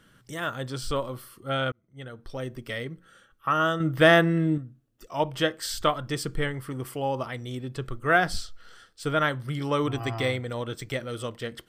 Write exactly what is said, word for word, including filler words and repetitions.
yeah, I just sort of, uh, you know, played the game. And then objects started disappearing through the floor that I needed to progress. So then I reloaded wow. the game in order to get those objects